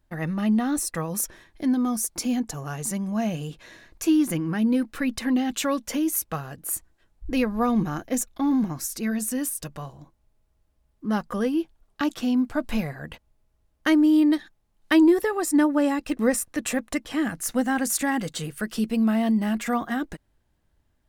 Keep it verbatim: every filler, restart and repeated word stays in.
in my nostrils in the most tantalizing way, teasing my new preternatural taste buds. The aroma is almost irresistible. Luckily, I came prepared. I mean, I knew there was no way I could risk the trip to Katz without a strategy for keeping my unnatural appetite.